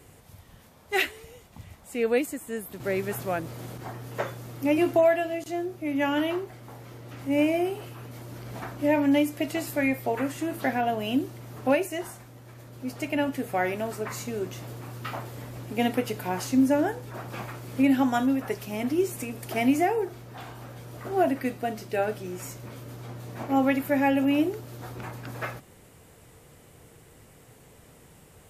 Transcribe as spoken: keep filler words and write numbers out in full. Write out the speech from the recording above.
See, Oasis is the bravest one. Are you bored, Illusion? You're yawning? Hey? You're having nice pictures for your photo shoot for Halloween? Oasis? You're sticking out too far. Your nose looks huge. You're going to put your costumes on? You're going to help Mommy with the candies? See if the candy's out? Oh, what a good bunch of doggies. All ready for Halloween?